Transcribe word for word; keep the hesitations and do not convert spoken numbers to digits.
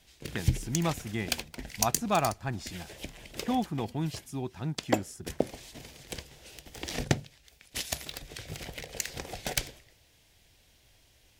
県住みます芸人松原谷氏が恐怖の本質を探求する。